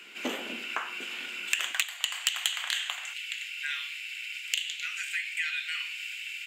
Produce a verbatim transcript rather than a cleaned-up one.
Now, another thing you gotta know